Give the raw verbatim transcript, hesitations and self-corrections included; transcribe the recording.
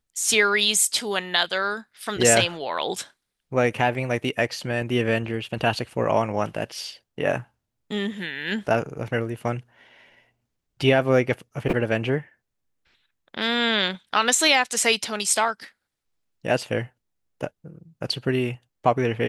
series to another from the Yeah. same world. Like having like the X-Men, the Avengers, Fantastic Four all in one. That's yeah. Mm-hmm. That that's really fun. Do you have like a, a favorite Avenger? Mm. Honestly, I have to say Tony Stark. Yeah, that's fair. That that's a pretty popular fa